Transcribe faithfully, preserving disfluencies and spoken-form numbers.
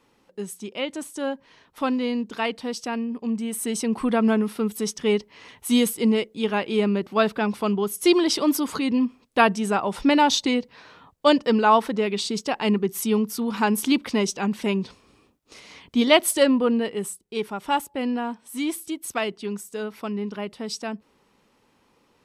ist die älteste von den drei Töchtern, um die es sich in Kudamm neunundfünfzig dreht. Sie ist in ihrer Ehe mit Wolfgang von Boos ziemlich unzufrieden, da dieser auf Männer steht und im Laufe der Geschichte eine Beziehung zu Hans Liebknecht anfängt. Die letzte im Bunde ist Eva Fassbender. Sie ist die zweitjüngste von den drei Töchtern.